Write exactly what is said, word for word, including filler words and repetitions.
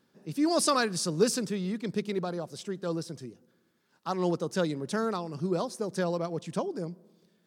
If you want somebody just to listen to you, you can pick anybody off the street, they'll listen to you. I don't know what they'll tell you in return. I don't know who else they'll tell about what you told them.